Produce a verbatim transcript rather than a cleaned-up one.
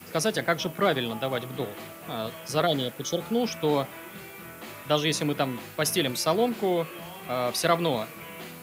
сказать, а как же правильно давать в долг? А, Заранее подчеркну, что даже если мы там постелим соломку, все равно